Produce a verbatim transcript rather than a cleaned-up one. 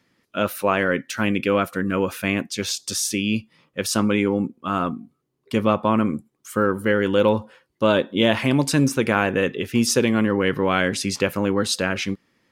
a flyer trying to go after Noah Fant just to see if somebody will um, give up on him for very little. But yeah, Hamilton's the guy that if he's sitting on your waiver wires, he's definitely worth stashing.